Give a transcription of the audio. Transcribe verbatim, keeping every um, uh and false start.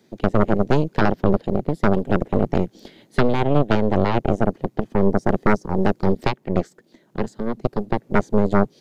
कैसे दिखाई देते हैं, कलरफुल दिखाई देते हैं, सेवन कलर दिखाई देते हैं। Similarly when the light is reflected from the surface of the compact disc, और साथ ही कॉम्पैक्ट डिस्क में जो